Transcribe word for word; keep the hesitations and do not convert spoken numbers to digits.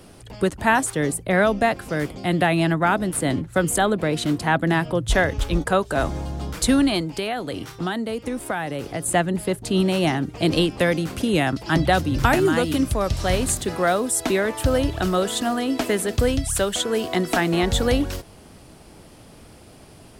with pastors Errol Beckford and Diana Robinson from Celebration Tabernacle Church in Cocoa. Tune in daily, Monday through Friday at seven fifteen a.m. and eight thirty p.m. on W M I E. Are you looking for a place to grow spiritually, emotionally, physically, socially, and financially?